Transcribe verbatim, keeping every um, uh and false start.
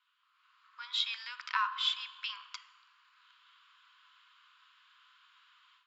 When she looked up, she beamed.